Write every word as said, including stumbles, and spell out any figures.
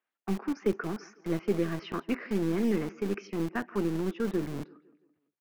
En conséquence, la fédération ukrainienne ne la sélectionne pas pour les mondiaux de Londres.